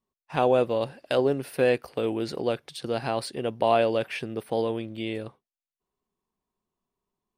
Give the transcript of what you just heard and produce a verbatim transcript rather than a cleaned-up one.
However, Ellen Fairclough was elected to the House in a by-election the following year.